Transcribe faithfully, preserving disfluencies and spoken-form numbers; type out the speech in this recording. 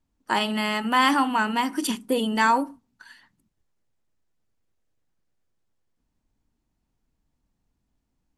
Toàn là ma không mà ma có trả tiền đâu.